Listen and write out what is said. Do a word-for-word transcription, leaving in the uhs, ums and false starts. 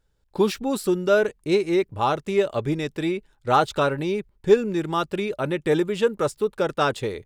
ખુશ્બુ સુંદર એ એક ભારતીય અભિનેત્રી, રાજકારણી, ફિલ્મ નિર્માત્રી અને ટેલિવિઝન પ્રસ્તુતકર્તા છે.